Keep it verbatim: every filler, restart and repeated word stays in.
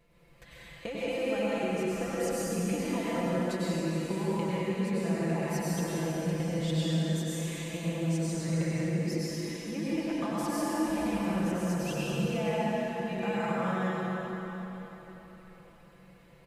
If you like these clips, you can head over to Full Interviews with our guests, editions, and super interviews. You can also find us on social media. We are on